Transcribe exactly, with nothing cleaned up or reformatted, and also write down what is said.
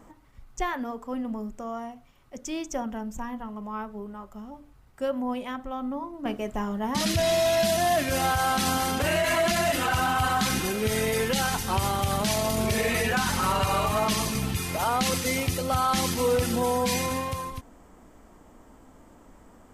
cha nó khôi nó mù tôi chỉ chọn làm sai rằng là mọi vụ nó có cơ môi áp lo nón mày cái tàu đó tao đi lao vui mồ